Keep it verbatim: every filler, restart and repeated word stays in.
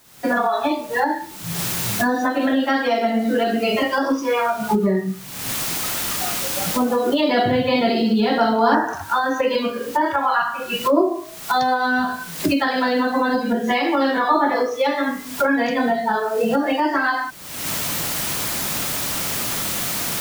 Awalnya juga uh, semakin meningkat ya, dan sudah bergeser ke usia yang lebih muda. Untuk ini ada penelitian dari India bahwa uh, sebagian besar perokok aktif itu uh, sekitar lima puluh lima koma tujuh persen mulai merokok pada usia kurang dari enam belas tahun, sehingga mereka sangat